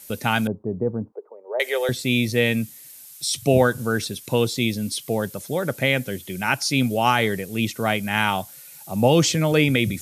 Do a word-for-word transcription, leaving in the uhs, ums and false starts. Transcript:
the time that the difference between regular season sport versus postseason sport, the Florida Panthers do not seem wired, at least right now, emotionally, maybe